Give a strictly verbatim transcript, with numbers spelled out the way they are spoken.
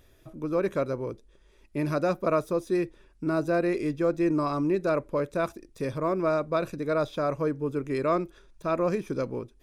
گزارش کرده بود. این هدف بر اساس نظر ایجاد ناامنی در پایتخت تهران و برخی دیگر از شهرهای بزرگ ایران طراحی شده بود.